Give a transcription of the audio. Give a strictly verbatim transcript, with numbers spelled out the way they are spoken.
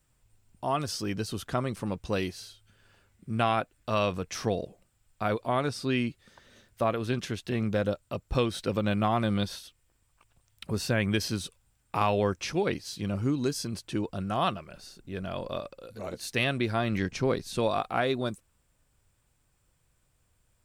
honestly, this was coming from a place not of a troll. I honestly thought it was interesting that a, a post of an anonymous was saying this is our choice. You know, who listens to anonymous? You know, uh, right. Stand behind your choice. So I, I went